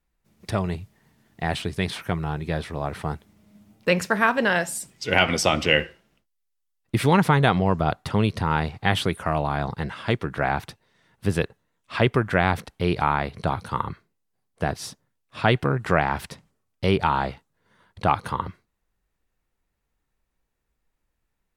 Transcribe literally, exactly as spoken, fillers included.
Tony, Ashley, thanks for coming on. You guys were a lot of fun. Thanks for having us. Thanks for having us on, Jared. If you want to find out more about Tony Tai, Ashley Carlisle, and Hyperdraft, visit hyperdraft A I dot com. That's hyperdraft A I dot com.